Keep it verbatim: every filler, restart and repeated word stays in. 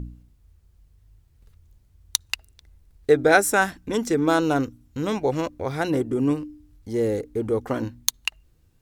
Ebaasa ne nkyɛmu anan no mbɔ ho ɔha na aduonu yɛ edokron.